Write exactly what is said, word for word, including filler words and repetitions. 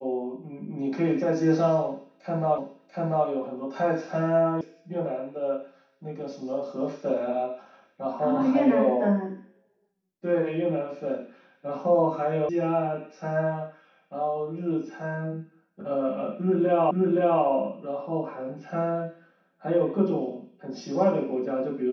嗯，你可以在街上看到看到有很多泰餐啊，越南的那个什么河粉啊，然后啊，还越南有粉，对越南粉，然后还有西亚餐啊，然后日餐，呃日料日料，然后韩餐，还有各种很奇怪的国家，就比如